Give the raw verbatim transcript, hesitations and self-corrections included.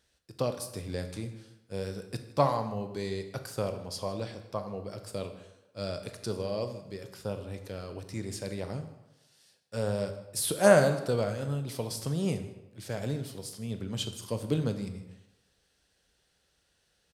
إطار استهلاكي، اتطعموا بأكثر مصالح، اتطعموا بأكثر اكتظاظ، بأكثر هيك وتيرة سريعة. السؤال تبعي أنا الفلسطينيين الفاعلين الفلسطينيين بالمشهد الثقافي بالمدينة،